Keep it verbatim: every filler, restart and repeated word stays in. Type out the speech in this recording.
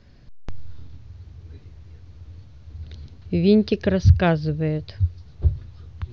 винтик рассказывает